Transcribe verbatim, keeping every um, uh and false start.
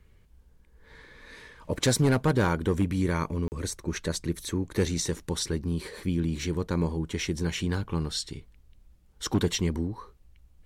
Občas mě napadá, kdo vybírá onu hrstku šťastlivců, kteří se v posledních chvílích života mohou těšit z naší náklonnosti. Skutečně Bůh?